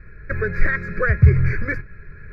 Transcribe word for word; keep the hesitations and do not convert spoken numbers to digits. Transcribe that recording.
different tax bracket.